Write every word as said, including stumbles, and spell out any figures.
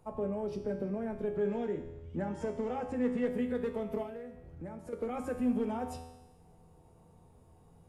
Apă nouă și pentru noi, antreprenorii. Ne-am săturat să ne fie frică de controle, ne-am săturat să fim vânați